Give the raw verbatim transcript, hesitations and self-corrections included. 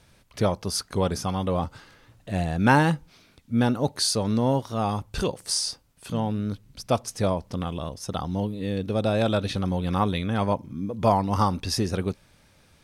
teaterskådisarna då eh, med. Men också några proffs från Stadsteatern eller sådär. Det var där jag lärde känna Morgan Alling när jag var barn och han precis hade gått